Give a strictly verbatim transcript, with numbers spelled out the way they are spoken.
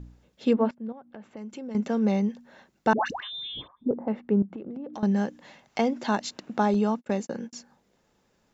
He was not a sentimental man, but would have been deeply honoured and touched by your presence.